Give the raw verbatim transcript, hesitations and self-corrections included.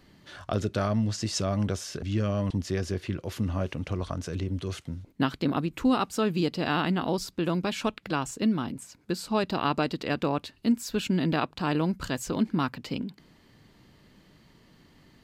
Also da muss ich sagen, dass wir sehr, sehr viel Offenheit und Toleranz erleben durften. Nach dem Abitur absolvierte er eine Ausbildung bei Schottglas in Mainz. Bis heute arbeitet er dort, inzwischen in der Abteilung Presse und Marketing.